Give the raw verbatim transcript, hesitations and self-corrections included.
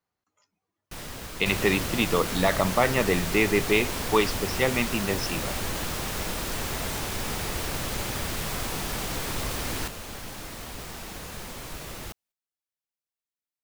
En este distrito, la campaña del D D P fue especialmente intensiva.